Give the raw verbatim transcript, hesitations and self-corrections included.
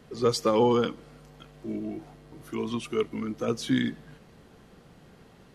za stavove u filozofskoj argumentaciji